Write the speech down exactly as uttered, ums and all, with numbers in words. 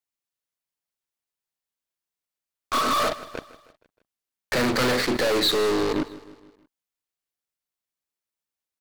كان طالع في تايسون.